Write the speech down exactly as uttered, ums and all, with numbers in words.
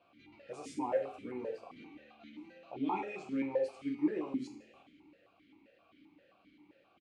as a slide of three ways. Apply these green ways to the grooves